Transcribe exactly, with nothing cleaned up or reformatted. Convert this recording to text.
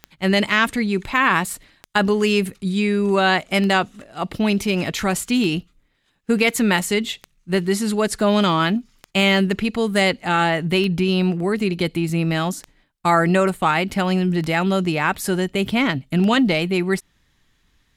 And then after you pass, I believe you uh, end up appointing a trustee who gets a message that this is what's going on. And the people that uh, they deem worthy to get these emails are notified, telling them to download the app so that they can. And one day they were